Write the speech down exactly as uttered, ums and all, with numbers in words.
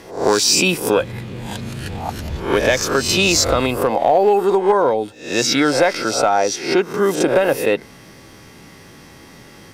or C-Flick. With expertise coming from all over the world, this year's exercise should prove to benefit